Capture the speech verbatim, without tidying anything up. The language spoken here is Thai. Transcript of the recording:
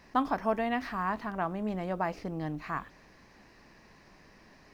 ต้องขอโทษด้วยนะคะทางเราไม่มีนโยบายคืนเงินค่ะ